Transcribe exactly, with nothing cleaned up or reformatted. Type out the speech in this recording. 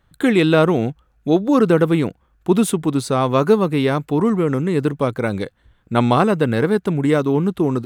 மக்கள் எல்லாரும் ஒவ்வொரு தடவையும் புதுசு புதுசா வகை வகையா பொருள் வேணும்னு எதிர்பார்க்கறாங்க, நம்மால அத நிறைவேத்த முடியாதோன்னு தோணுது.